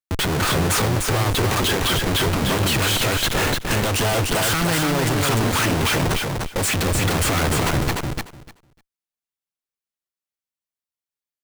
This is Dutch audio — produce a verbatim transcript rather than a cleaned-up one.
van de frontplaat opgezet, gezet op een bandje gestuurd. En dat luidt, daar gaan wij nu over de chronologie of zo. Of je dat, of je dat vaart vaart.